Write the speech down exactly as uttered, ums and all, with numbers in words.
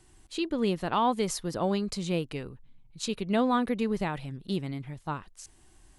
She believed that all this was owing to Jae-gu, and she could no longer do without him, even in her thoughts.